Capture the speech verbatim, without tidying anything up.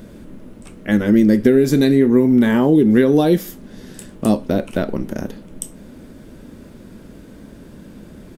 And I mean, like, there isn't any room now in real life. Oh, that, that went bad.